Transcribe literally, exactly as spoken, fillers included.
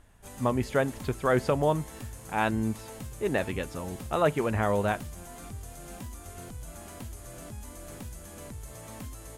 mummy strength to throw someone, and it never gets old. I like it when Harold acts.